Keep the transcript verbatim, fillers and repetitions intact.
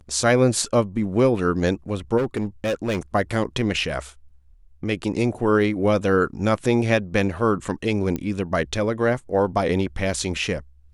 The silence of bewilderment was broken at length by Count Timascheff, making inquiry whether nothing had been heard from England either by telegraph or by any passing ship.